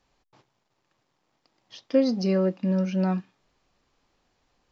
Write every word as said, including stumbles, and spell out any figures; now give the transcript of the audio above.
что сделать нужно